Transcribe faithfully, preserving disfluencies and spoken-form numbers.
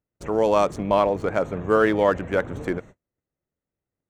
to roll out some models that have some very large objectives to them.